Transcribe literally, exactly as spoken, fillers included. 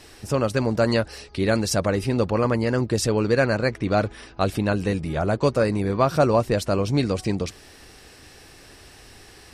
Zonas de montaña que irán desapareciendo por la mañana, aunque se volverán a reactivar al final del día. La cota de nieve baja lo hace hasta los mil doscientos